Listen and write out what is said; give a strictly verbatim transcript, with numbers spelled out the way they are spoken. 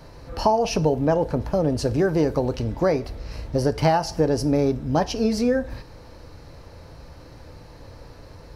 Polishable metal components of your vehicle looking great is a task that is made much easier